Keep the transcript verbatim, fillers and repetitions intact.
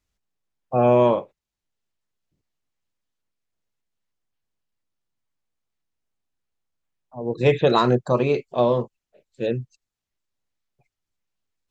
اه. او غافل عن الطريق، اه. فهمت.